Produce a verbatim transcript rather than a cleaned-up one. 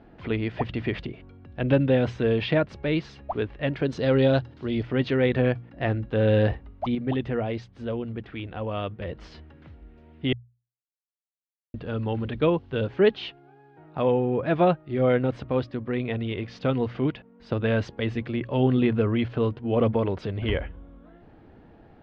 roughly fifty fifty. And then there's a shared space with entrance area, refrigerator, and the demilitarized zone between our beds. Here, a moment ago, the fridge. However, you're not supposed to bring any external food, so there's basically only the refilled water bottles in here.